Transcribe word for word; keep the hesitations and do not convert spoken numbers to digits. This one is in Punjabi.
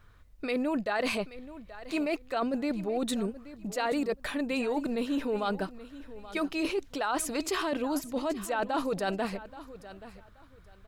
ਮੈਨੂੰ ਡਰ ਹੈ ਕੀ ਮੈਂ ਕੰਮ ਦੇ ਬੋਝ ਨੂੰ ਜਾਰੀ ਰੱਖਣ ਦੇ ਯੋਗ ਨਹੀਂ ਹੋਵਾਂਗਾ ਕਿਉਂਕਿ ਇਹ ਕਲਾਸ ਵਿੱਚ ਹਰ ਰੋਜ਼ ਬਹੁਤ ਜ਼ਿਆਦਾ ਹੋ ਜਾਂਦਾ ਹੈ।